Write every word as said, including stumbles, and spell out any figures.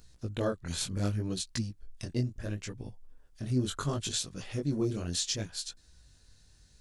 The darkness about him was deep and impenetrable, and he was conscious of a heavy weight on his chest.